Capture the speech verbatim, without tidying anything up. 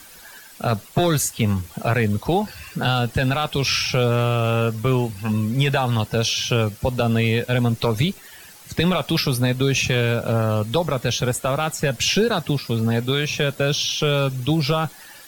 polskim rynku. Ten ratusz był niedawno też poddany remontowi. W tym ratuszu znajduje się dobra też restauracja. Przy ratuszu znajduje się też duża